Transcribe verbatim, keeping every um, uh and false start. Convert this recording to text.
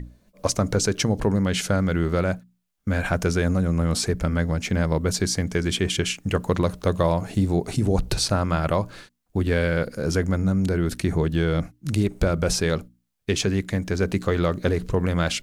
Aztán persze egy csomó probléma is felmerül vele, mert hát ez ilyen nagyon-nagyon szépen meg van csinálva a beszédszintézis, és, és gyakorlatilag a hívó, hívott számára, ugye ezekben nem derült ki, hogy géppel beszél, és egyébként ez etikailag elég problémás.